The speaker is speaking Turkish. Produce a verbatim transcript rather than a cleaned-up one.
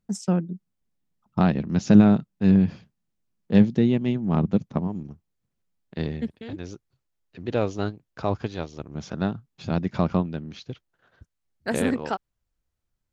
Sordum. Hayır. Mesela e, evde yemeğim vardır, tamam mı? E, Hı hı. hani z- birazdan kalkacağızdır mesela. İşte hadi kalkalım demiştir. E, Aslında o, kal.